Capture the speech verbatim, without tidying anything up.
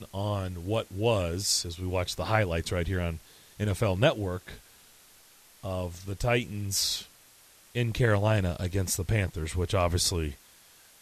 on what was, as we watch the highlights right here on N F L Network, of the Titans in Carolina against the Panthers, which obviously